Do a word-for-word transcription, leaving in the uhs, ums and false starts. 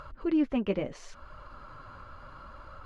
Who do you think it is?